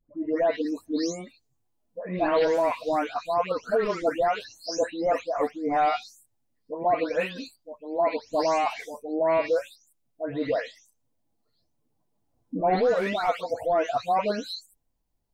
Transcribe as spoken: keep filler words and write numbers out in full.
في بلاد المسلمين، فإنها والله أخوان الأفاضل خير المجالس التي يرتع فيها طلاب العلم وطلاب الصلاح وطلاب الهداية. موضوعي معكم أخوان الأفاضل